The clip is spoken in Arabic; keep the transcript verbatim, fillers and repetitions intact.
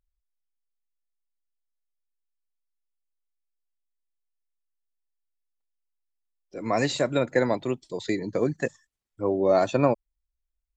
معلش قبل ما اتكلم عن طرق التوصيل، انت قلت هو عشان